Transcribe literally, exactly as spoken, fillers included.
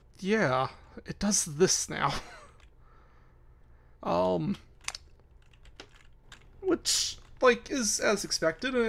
Yeah, it does this now. um, which, like, is as expected.